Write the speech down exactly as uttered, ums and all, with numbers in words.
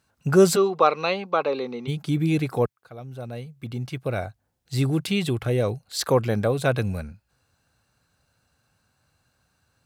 गोजौ बारनाय बादायलायनायनि गिबि रिकर्ड खालामजानाय बिदिन्थिफोरा जिगुथि जौथाइआव स्कटलेन्डआव जादोंमोन।